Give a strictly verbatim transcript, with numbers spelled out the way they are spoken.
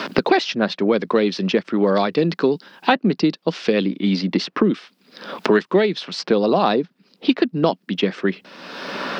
The question as to whether Graves and Jeffrey were identical admitted of fairly easy disproof, for if Graves was still alive, he could not be Jeffrey.